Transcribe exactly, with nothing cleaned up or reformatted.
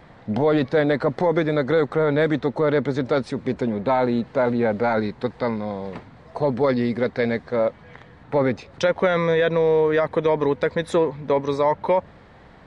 bolji taj neka pobedi na kraju kraja, nebitno koja reprezentacija u pitanju, da li Italija, da li totalno ko bolje igra taj neka pobedi. Očekujem jednu jako dobru utakmicu, dobru za oko.